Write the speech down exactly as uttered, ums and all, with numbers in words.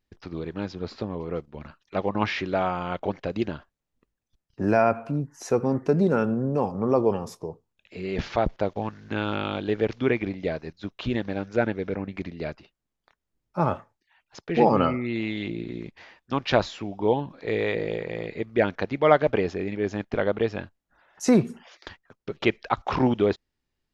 E tu devi rimanere sullo stomaco, però è buona. La conosci la contadina? La pizza contadina no, non la conosco. È fatta con eh, le verdure grigliate, zucchine, melanzane, peperoni grigliati. Ah, Una specie buona. di... non c'ha sugo, è, è bianca, tipo la caprese, tieni presente la caprese? Sì, Che a crudo è